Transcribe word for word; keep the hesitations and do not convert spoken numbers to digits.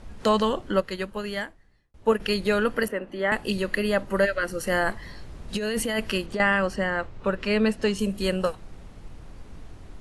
todo lo que yo podía porque yo lo presentía y yo quería pruebas, o sea, yo decía que ya, o sea, ¿por qué me estoy sintiendo